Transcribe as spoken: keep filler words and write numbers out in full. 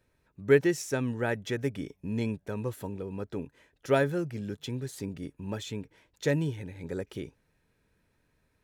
British ꯁꯥꯝꯔꯥꯖ꯭ꯌꯗꯒꯤ ꯅꯤꯡꯇꯝꯕ ꯐꯪꯂꯕ ꯃꯇꯨꯡ ꯇ꯭ꯔꯥꯏꯕꯦꯜꯒꯤ ꯂꯨꯆꯤꯡꯕꯁꯤꯡꯒꯤ ꯃꯁꯤꯡ ꯆꯅꯤ ꯍꯦꯟꯅ ꯍꯦꯟꯒꯠꯂꯛꯈꯤ꯫